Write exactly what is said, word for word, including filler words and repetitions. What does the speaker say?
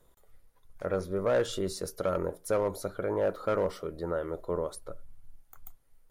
Развивающиеся страны в целом сохраняют хорошую динамику роста.